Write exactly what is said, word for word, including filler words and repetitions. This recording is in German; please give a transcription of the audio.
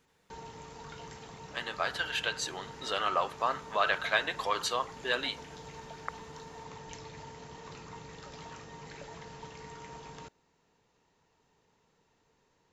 Eine weitere Station seiner Laufbahn war der Kleine Kreuzer "Berlin".